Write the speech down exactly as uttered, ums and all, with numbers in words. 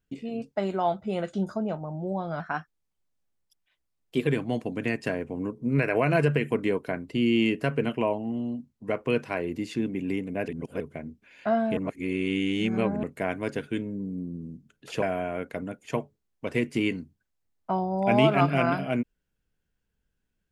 ที่ไปร้องเพลงแล้วกินข้าวเหนียวมะม่วงอะค่ะกีข้าวเหนียวมะม่วงผมไม่แน่ใจผมรู้แต่ว่าน่าจะเป็นคนเดียวกันที่ถ้าเป็นนักร้องแรปเปอร์ไทยที่ชื่อมิลลี่มันน่าจะเป็นคนเดียวกันอ่เห็นเมื่อากี้เมื่อกำหนดการว่าจะขึ้นชกกับนักชกประเทศจีนอ๋ออันนี้อันอัเหรอคะนอัน